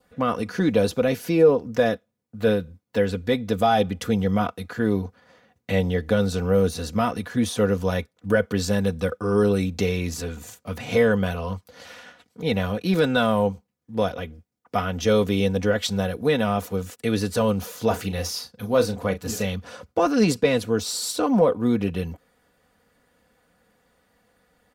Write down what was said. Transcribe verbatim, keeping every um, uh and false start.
Motley Crue does, but I feel that the there's a big divide between your Motley Crue and your Guns N' Roses. Motley Crue sort of like represented the early days of, of hair metal, you know, even though what like Bon Jovi and the direction that it went off with, it was its own fluffiness. It wasn't quite the yeah. same. Both of these bands were somewhat rooted in